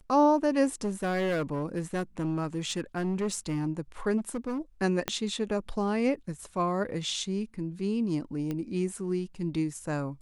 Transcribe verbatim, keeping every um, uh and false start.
All that is desirable is that the mother should understand the principle and that she should apply it as far as she conveniently and easily can do so.